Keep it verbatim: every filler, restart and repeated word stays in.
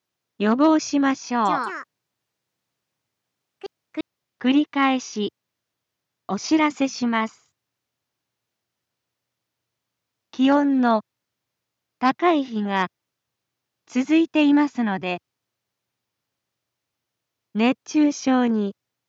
予防しましょう。繰り返し。お知らせします。気温の高い日が続いていますので、熱中症に